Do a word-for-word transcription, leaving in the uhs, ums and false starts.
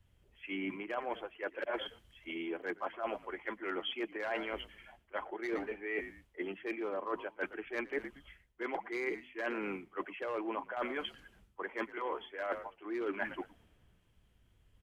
Si miramos hacia atrás, si repasamos, por ejemplo, los siete años transcurridos desde el incendio de Rocha hasta el presente, vemos que se han propiciado algunos cambios. Por ejemplo, se ha construido una estructura